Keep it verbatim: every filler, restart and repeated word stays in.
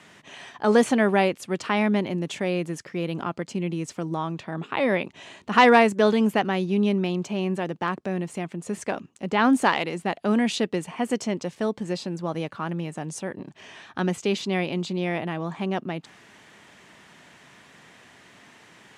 A listener writes, retirement in the trades is creating opportunities for long-term hiring. The high-rise buildings that my union maintains are the backbone of San Francisco. A downside is that ownership is hesitant to fill positions while the economy is uncertain. I'm a stationary engineer and I will hang up my...